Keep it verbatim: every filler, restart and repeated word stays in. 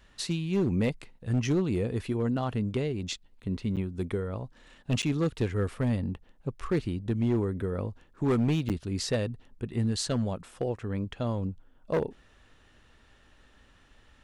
"See you, Mick, and Julia, if you are not engaged," continued the girl, and she looked at her friend, a pretty, demure girl, who immediately said, but in a somewhat faltering tone, "Oh,